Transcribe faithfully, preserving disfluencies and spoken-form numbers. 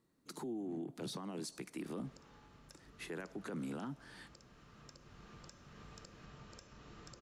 cu persoana respectivă și era cu Camila.